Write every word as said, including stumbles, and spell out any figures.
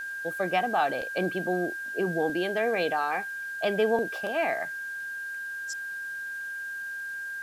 will forget about it, and people, it won't be in their radar, and they won't care.